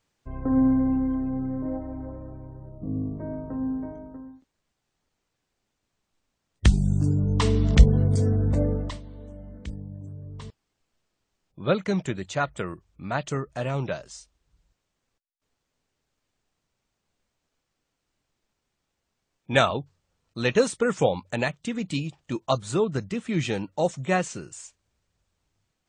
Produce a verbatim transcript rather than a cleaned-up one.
Welcome to the chapter Matter Around Us. Now, let us perform an activity to observe the diffusion of gases.